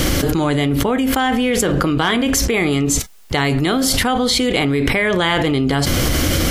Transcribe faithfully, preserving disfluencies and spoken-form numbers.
With more than forty-five years of combined experience, diagnose, troubleshoot, and repair lab and industrial